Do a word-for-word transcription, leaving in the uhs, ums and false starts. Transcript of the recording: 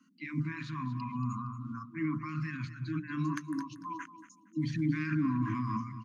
che hanno preso la prima parte della stagione l'anno scorso, quest'inverno